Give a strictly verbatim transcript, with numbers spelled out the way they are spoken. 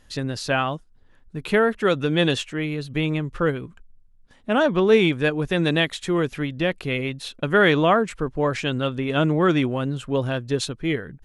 In the South, the character of the ministry is being improved. And I believe that within the next two or three decades, a very large proportion of the unworthy ones will have disappeared.